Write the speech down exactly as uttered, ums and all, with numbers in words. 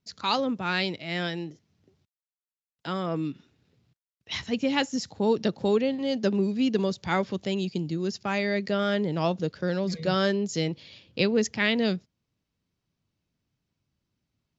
Columbine, and um, like it has this quote, the quote in it, the movie, the most powerful thing you can do is fire a gun, and all of the colonel's mm-hmm. guns, and it was kind of